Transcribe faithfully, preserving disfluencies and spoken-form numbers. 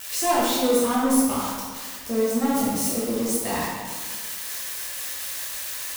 So she was on the spot. There was nothing, so it is there.